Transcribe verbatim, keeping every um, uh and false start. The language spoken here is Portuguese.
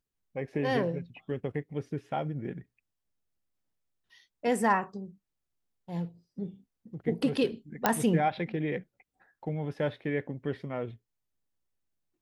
Vai que seja Ah, interessante te perguntar o que que você sabe dele. exato. É, O que o que que que você, que, o que você assim, acha que ele é? Como você acha que ele é como personagem?